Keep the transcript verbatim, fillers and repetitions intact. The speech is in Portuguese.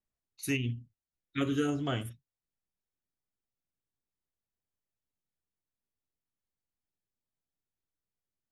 Sim. É o do Dia das Mães.